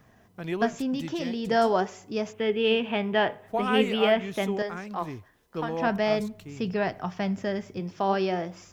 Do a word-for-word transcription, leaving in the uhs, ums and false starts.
A syndicate leader was yesterday handed the heaviest sentence of contraband cigarette offences in four years.